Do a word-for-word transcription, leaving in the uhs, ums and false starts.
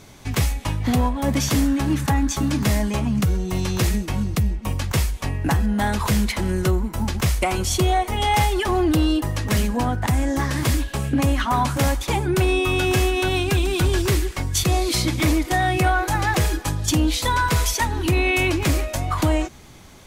我的心里泛起了涟漪，漫漫红尘路，感谢有你为我带来美好和甜蜜。前世的缘，今生相遇。